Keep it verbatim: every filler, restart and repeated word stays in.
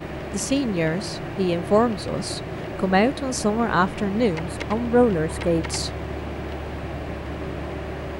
The seniors, he informs us, come out on summer afternoons on roller skates.